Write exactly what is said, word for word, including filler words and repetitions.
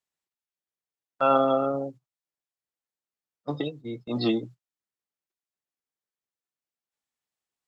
Ah, entendi, entendi.